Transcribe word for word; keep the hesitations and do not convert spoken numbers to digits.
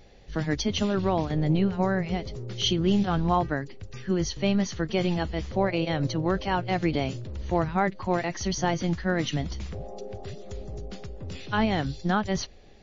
For her titular role in the new horror hit, she leaned on Wahlberg, who is famous for getting up at four A M to work out every day, for hardcore exercise encouragement. I am not as